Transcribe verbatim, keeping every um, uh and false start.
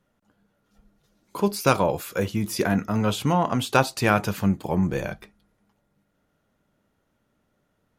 Kurz darauf erhielt sie ein Engagement am Stadttheater von Bromberg.